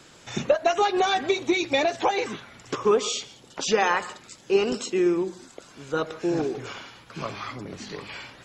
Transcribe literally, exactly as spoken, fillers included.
That, that's like nine feet deep, man. That's crazy. Push Jack into the pool. Come on, let me see.